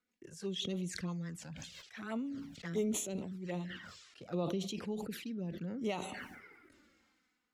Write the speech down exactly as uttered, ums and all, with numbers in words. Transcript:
So schnell wie es kam, meinst du? Kam, ja. Ging es dann auch wieder. Okay, aber richtig hoch gefiebert, ne? Ja.